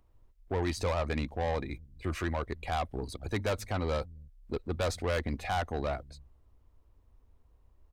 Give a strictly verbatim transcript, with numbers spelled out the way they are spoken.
where we still have inequality through free market capitalism. I think that's kind of the, the, the best way I can tackle that.